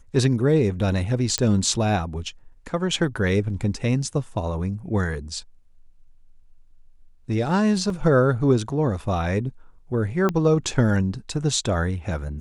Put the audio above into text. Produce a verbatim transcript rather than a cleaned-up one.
is engraved on a heavy stone slab which covers her grave and contains the following words: "The eyes of her who is glorified were here below turned to the starry heaven."